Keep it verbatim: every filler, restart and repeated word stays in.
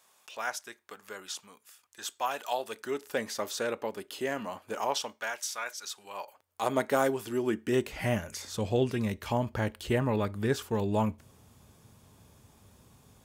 plastic but very smooth. Despite all the good things I've said about the camera, there are some bad sides as well. I'm a guy with really big hands, so holding a compact camera like this for a long